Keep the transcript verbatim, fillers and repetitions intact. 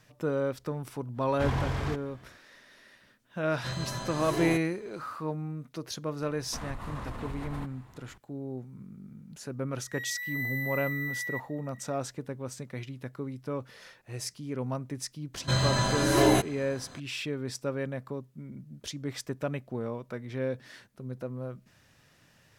v tom fotbale, tak místo toho, abychom to třeba vzali s nějakým takovým trošku sebemrskačským humorem s trochou nadsázky, tak vlastně každý takovýto hezký romantický případ je spíš vystavěn jako příběh z Titaniku, jo? Takže to mi tam